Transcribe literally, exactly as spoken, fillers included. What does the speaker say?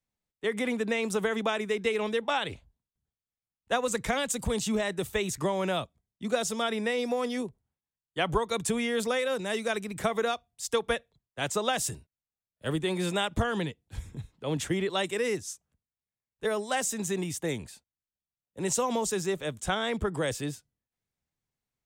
They're getting the names of everybody they date on their body. That was a consequence you had to face growing up. You got somebody's name on you. Y'all broke up two years later. Now you got to get it covered up. Stupid. That's a lesson. Everything is not permanent. Don't treat it like it is. There are lessons in these things. And it's almost as if as time progresses,